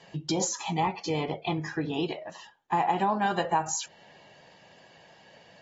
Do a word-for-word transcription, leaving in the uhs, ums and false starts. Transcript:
disconnected and creative. I, I don't know that that's